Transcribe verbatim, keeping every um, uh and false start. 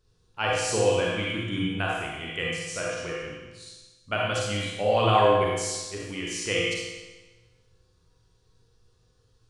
I saw that we could do nothing against such weapons, but must use all our wits if we escaped.